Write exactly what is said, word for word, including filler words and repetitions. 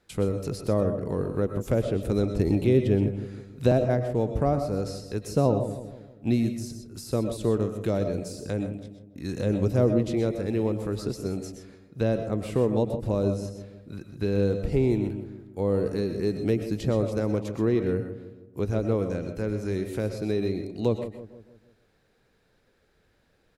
for them to start or right profession for them to engage in, that actual process itself needs some sort of guidance, and and without reaching out to anyone for assistance, that I'm sure multiplies the pain, or it, it makes the challenge that much greater without knowing that. That is a fascinating look